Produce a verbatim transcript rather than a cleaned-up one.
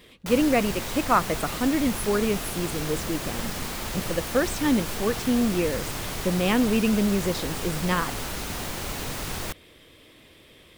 getting ready to kick off its one hundred fortieth season this weekend. And for the first time in fourteen years, the man leading the musicians is not